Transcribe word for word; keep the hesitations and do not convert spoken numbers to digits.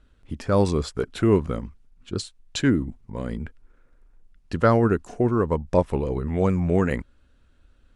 He tells us that two of them, just two, mind, devoured a quarter of a buffalo in one morning.